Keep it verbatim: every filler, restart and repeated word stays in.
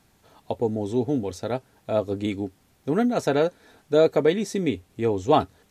او په موضوع هم ورسره غږیږو. نن سره د قبایلی سیمې یو ځوان